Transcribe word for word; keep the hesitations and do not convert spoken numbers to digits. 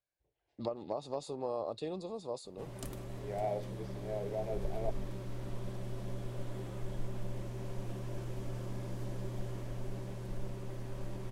Wann warst, warst du mal Athen und sowas? Warst du, ne? Ja, ist schon ein bisschen her. Wir waren halt einmal.